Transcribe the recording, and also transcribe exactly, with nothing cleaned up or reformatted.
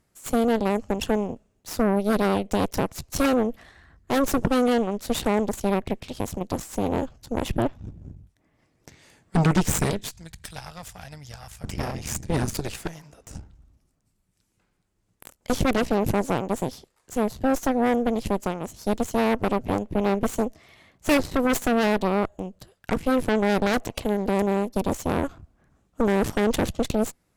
Szene lernt man schon zu jeder Idee zu akzeptieren und einzubringen und zu schauen, dass jeder glücklich ist mit der Szene zum Beispiel. Wenn du dich selbst mit Clara vor einem Jahr vergleichst, wie hast du dich verändert? Ich würde auf jeden Fall sagen, dass ich selbstbewusster geworden bin. Ich würde sagen, dass ich jedes Jahr bei der Bandbühne ein bisschen selbstbewusster werde und auf jeden Fall neue Leute kennenlerne, jedes Jahr und neue Freundschaften schließe.